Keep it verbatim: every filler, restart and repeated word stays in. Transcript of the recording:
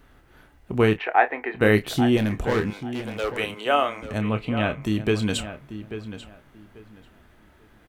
which I think is very key and important, even though being young and looking at the business